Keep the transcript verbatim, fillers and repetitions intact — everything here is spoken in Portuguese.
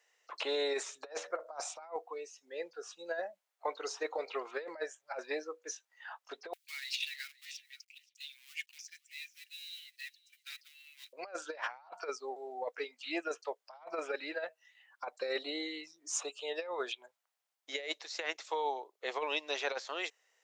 Porque se desse para passar o conhecimento, assim, né? Ctrl C, Ctrl V, mas às vezes eu penso, pro teu pai chegar no conhecimento que ele tem hoje, com certeza ele deve ter dado algumas erratas ou aprendidas, topadas ali, né? Até ele ser quem ele é hoje, né? E aí, se a gente for evoluindo nas gerações,